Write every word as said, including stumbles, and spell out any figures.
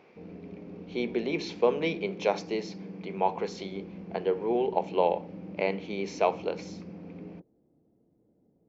He believes firmly in justice, democracy, and the rule of law, and he is selfless.